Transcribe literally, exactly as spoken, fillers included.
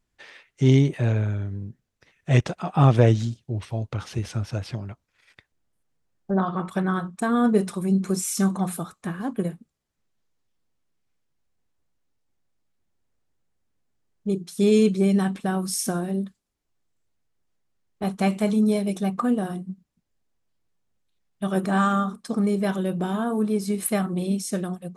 et euh, être envahi, au fond, par ces sensations-là. Alors, en prenant le temps de trouver une position confortable, les pieds bien à plat au sol, la tête alignée avec la colonne, le regard tourné vers le bas ou les yeux fermés selon le